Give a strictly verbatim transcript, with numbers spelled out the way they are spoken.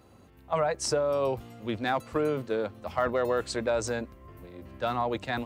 All right, so we've now proved uh, the hardware works or doesn't. We've done all we can